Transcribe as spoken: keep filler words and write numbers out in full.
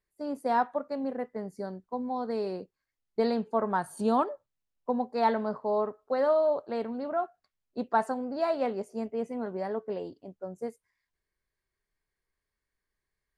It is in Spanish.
Sí, sea porque mi retención como de, de la información, como que a lo mejor puedo leer un libro y pasa un día y al día siguiente ya se me olvida lo que leí. Entonces,